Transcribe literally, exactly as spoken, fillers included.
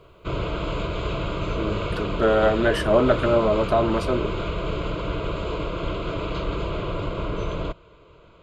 طب آه، ماشي، هقول لك انا معلومات عامة مثلا.